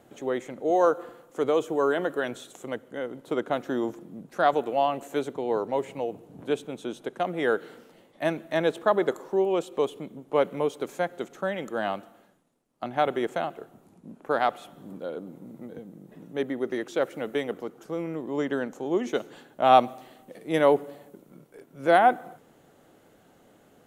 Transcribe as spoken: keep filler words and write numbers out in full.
situation, or for those who are immigrants from the, uh, to the country who've traveled long physical or emotional distances to come here. And, and it's probably the cruelest most, but most effective training ground on how to be a founder. Perhaps, uh, maybe with the exception of being a platoon leader in Fallujah. Um, you know, that